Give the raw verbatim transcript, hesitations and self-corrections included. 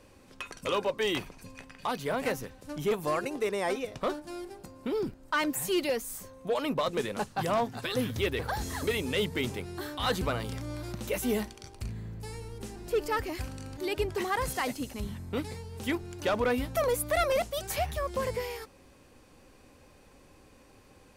Hello पप्पी, आज यहाँ कैसे? ये वार्निंग देने आई है। I am serious. वार्निंग बाद में देना, यहाँ पहले ये देखो मेरी नई पेंटिंग आज ही बनाई है। कैसी है? ठीक ठाक है, लेकिन तुम्हारा स्टाइल ठीक नहीं है। हुँ? क्यों, क्या बुराई है? तुम इस तरह मेरे पीछे क्यों पड़ गए?